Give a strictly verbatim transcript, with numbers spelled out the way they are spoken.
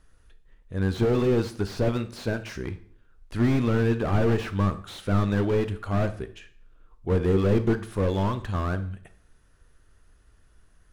And as early as the seventh century, three learned Irish monks found their way to Carthage, where they labored for a long time